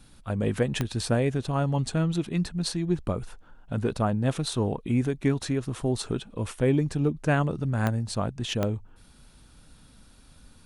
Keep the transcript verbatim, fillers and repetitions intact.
I may venture to say that I am on terms of intimacy with both, and that I never saw either guilty of the falsehood of failing to look down at the man inside the show,